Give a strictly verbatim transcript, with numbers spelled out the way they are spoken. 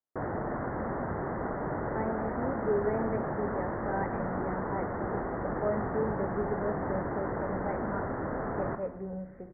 Finally, they went back to their car and their hearts skipped upon seeing the visible scratches and bite marks that had been inflicted.